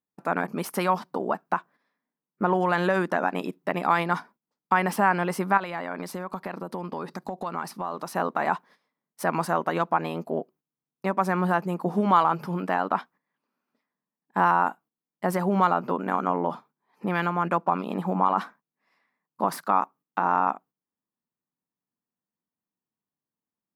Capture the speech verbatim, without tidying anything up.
että mistä se johtuu, että mä luulen löytäväni itteni aina, aina säännöllisin väliajoin, niin se joka kerta tuntuu yhtä kokonaisvaltaiselta ja semmoiselta jopa, niin kuin, jopa semmoiselta niin kuin humalan tunteelta. Ää, ja se humalan tunne on ollut nimenomaan dopamiinihumala, koska ää,